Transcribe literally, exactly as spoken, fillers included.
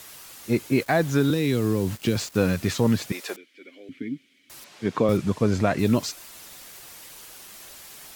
it, it adds a layer of just uh, dishonesty to the to the whole thing, because because it's like you're not